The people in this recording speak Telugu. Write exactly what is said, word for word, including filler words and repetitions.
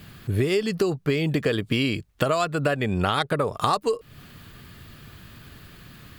వేలితో పెయింట్ కలిపి, తర్వాత దాన్ని నాకడం ఆపు.